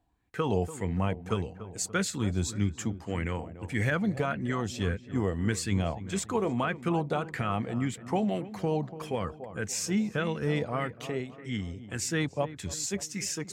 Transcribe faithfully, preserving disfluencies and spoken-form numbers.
pillow from MyPillow, especially this new two point oh. If you haven't gotten yours yet, you are missing out. Just go to my pillow dot com and use promo code Clark, that's C L A R K E, and save up to sixty-six